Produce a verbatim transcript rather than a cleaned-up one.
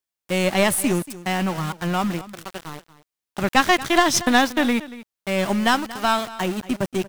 היה סיוט, היה נורא, אני לא אמליץ לחבריי. אבל ככה התחילה השנה שלי. אמנם כבר הייתי בתיק